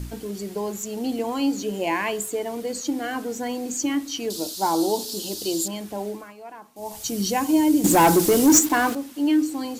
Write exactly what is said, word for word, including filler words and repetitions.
duzentos e doze milhões de reais serão destinados à iniciativa, valor que representa o maior aporte já realizado pelo Estado em ações